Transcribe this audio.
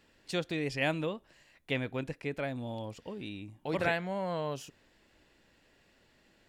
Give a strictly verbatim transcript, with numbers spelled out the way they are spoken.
Yo estoy deseando que me cuentes qué traemos hoy. Hoy Jorge. traemos